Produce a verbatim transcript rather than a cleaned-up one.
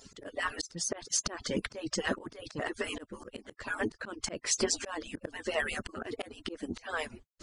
allows to set static data or data available in the current context as value of a variable at any given time.